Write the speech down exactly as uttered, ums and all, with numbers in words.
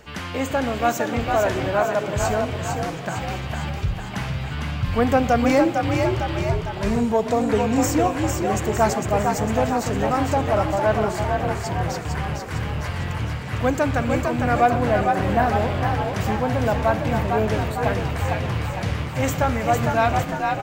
Esta nos va a servir para liberar la presión vital. Cuentan también en un botón de inicio, en este caso para encenderlo se levanta, para apagarlo se apaga. Cuentan también con una válvula de drenado que se encuentra en la parte inferior de los tanques. Esta me va a ayudar